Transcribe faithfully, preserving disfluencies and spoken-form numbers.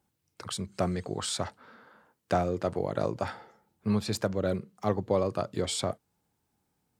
onko se nyt tammikuussa tältä vuodelta, no, mutta siis tämän vuoden alkupuolelta, jossa